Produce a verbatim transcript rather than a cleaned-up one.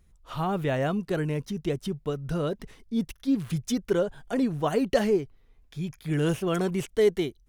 हा व्यायाम करण्याची त्याची पद्धत इतकी विचित्र आणि वाईट आहे की किळसवाणं दिसतंय ते.